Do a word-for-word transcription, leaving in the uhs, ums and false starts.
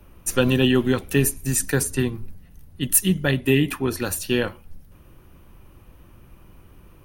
This vanilla yogurt tastes disgusting. Its eat-by date was last year.